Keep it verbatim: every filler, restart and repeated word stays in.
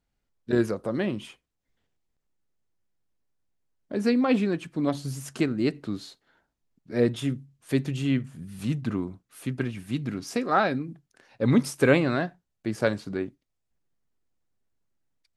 Exatamente. Mas aí imagina, tipo, nossos esqueletos é de feito de vidro, fibra de vidro, sei lá, é, é muito estranho, né? Pensar nisso daí.